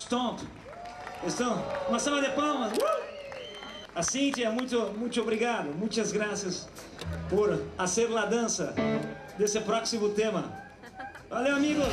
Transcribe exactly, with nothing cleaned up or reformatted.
Tonto. Estão? Uma salva de palmas. A Cíntia, muito, muito obrigado. Muitas graças por fazer a dança desse próximo tema. Valeu, amigos.